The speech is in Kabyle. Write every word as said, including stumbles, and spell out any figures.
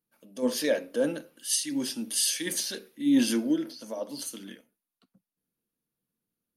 Ddurt iɛeddan s yiwet n tesfift i yezwel tbeɛdeḍ fell-i.